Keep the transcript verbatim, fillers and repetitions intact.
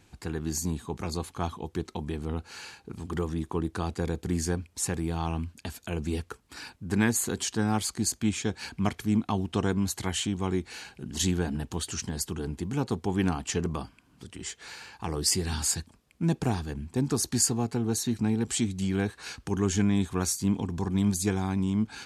na televizních obrazovkách opět objevil v kdo ví kolikáté repríze seriál F L Věk. Dnes čtenářsky spíše mrtvým autorem strašívali dříve neposlušné studenty. Byla to povinná četba, totiž Alois Jirásek. Neprávem. Tento spisovatel ve svých nejlepších dílech, podložených vlastním odborným vzděláním,